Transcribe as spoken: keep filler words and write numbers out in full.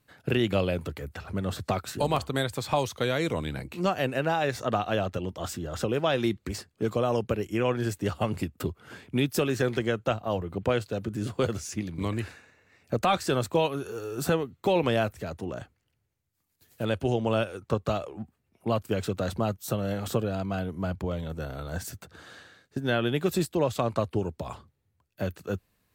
Riigan lentokentällä menossa taksiin. Omasta mielestäsi hauska ja ironinenkin. No en enää edes ajatellut asiaa. Se oli vain lippis, joka oli alun perin ironisesti hankittu. Nyt se oli sen takia, että aurinkopaistaa piti suojata silmiä. No niin. Ja taksi on, se kolme jätkää tulee. Ja ne puhuu mulle tota, latviaksi jotain. Mä sanoin, sori, mä en, mä en puhu englantia. Sitten ne oli niin kuin siis tulossa antaa turpaa. Että et,